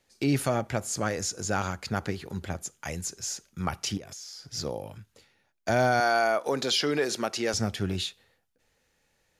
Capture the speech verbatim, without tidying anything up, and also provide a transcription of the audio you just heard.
Eva, Platz zwei ist Sarah Knappig und Platz eins ist Matthias. So. Äh, und das Schöne ist, Matthias natürlich